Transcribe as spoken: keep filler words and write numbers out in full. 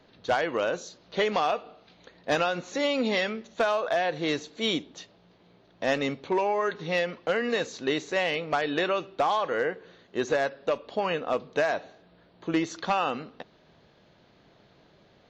Jairus, came up, and on seeing him fell at his feet and implored him earnestly, saying, "My little daughter is at the point of death. Please come